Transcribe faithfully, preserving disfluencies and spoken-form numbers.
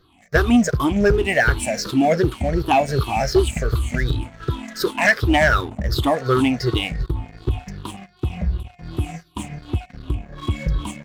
That means unlimited access to more than twenty thousand classes for free. So act now and start learning today.